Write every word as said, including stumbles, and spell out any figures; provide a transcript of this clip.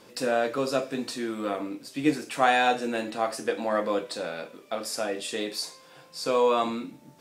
It uh, goes up into, um, it begins with triads and then talks a bit more about uh, outside shapes. So um,